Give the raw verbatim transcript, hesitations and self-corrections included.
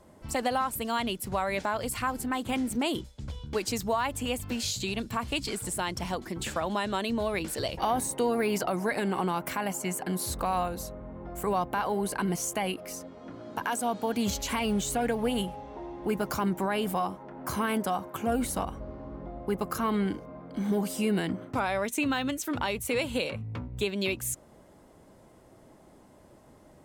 So the last thing I need to worry about is how to make ends meet. Which is why T S B's student package is designed to help control my money more easily. Our stories are written on our calluses and scars, through our battles and mistakes. But as our bodies change, so do we. We become braver, kinder, closer. We become more human. Priority moments from O two are here, giving you ex-